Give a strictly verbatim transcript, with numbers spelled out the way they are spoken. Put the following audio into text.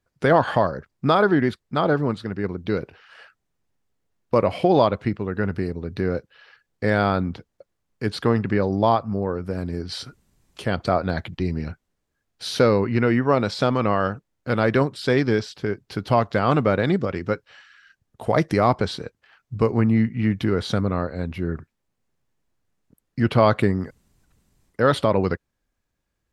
they are hard. Not everybody's, not everyone's going to be able to do it, but a whole lot of people are going to be able to do it. And it's going to be a lot more than is camped out in academia. So, you know, you run a seminar, and I don't say this to, to talk down about anybody, but quite the opposite. But when you, you do a seminar and you're, you're talking Aristotle with a